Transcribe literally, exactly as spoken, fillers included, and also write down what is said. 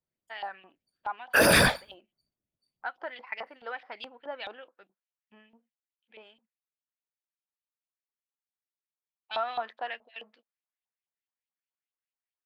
آمم، طعمها تحفة صدقيني. أكتر الحاجات اللي هو الخليج وكده بيعملوا إمم، بإيه؟ آه، الكرك برضه.